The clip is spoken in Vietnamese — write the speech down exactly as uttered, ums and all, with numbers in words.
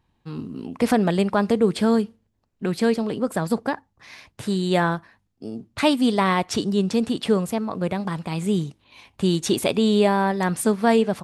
ừm, cái phần mà liên quan tới đồ chơi, đồ chơi trong lĩnh vực giáo dục á, thì ờ, thay vì là chị nhìn trên thị trường xem mọi người đang bán cái gì, thì chị sẽ đi ờ, làm survey và